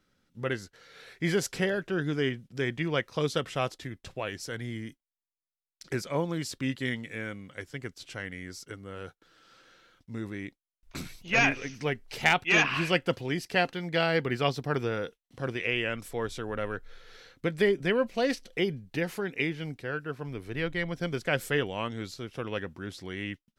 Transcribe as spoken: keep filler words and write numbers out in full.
but is he's this character who they they do like close-up shots to twice, and he is only speaking in, I think it's Chinese in the movie. Yes, he, like, like captain. Yeah. He's like the police captain guy, but he's also part of the part of the A N force or whatever. But they they replaced a different Asian character from the video game with him. This guy Fei Long, who's sort of like a Bruce Lee